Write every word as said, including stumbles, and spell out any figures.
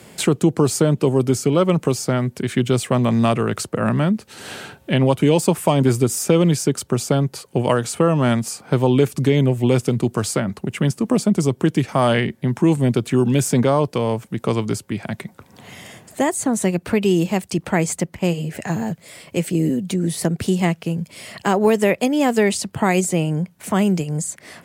extra two percent over this eleven percent if you just run another experiment. And what we also find is that seventy-six percent of our experiments have a lift gain of less than two percent, which means two percent is a pretty high improvement that you're missing out of because of this p-hacking. That sounds like a pretty hefty price to pay uh, if you do some p-hacking. Uh, were there any other surprising findings